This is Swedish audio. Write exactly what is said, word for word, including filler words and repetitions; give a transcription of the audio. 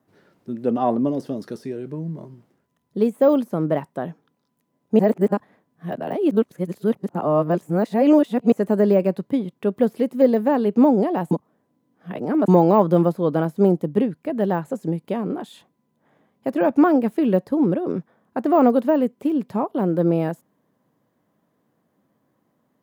den allmänna svenska serieboomen. Lisa Olsson berättar. Misset hade legat och pyrt och plötsligt ville väldigt många läsa. Många av dem var sådana som inte brukade läsa så mycket annars. Jag tror att manga fyllde ett tomrum. Att det var något väldigt tilltalande med